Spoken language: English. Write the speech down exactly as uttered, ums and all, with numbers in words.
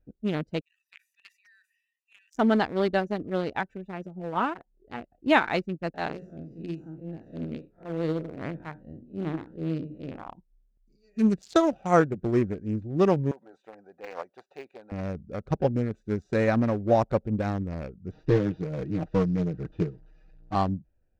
you know, take someone that really doesn't really exercise a whole lot, I, yeah, I think that that is a really impacted, you know, you know. And it's so hard to believe that these little movements during the day, like just taking a, a couple of minutes to say, I'm going to walk up and down the, the stairs, uh, you know, for a minute or two. Um,